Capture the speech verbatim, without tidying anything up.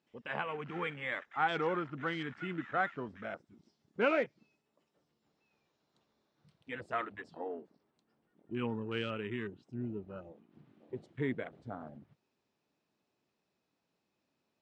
What the hell are we doing here? I had orders to bring you a team to crack those bastards. Billy! Get us out of this hole. The only way out of here is through the valley. It's payback time.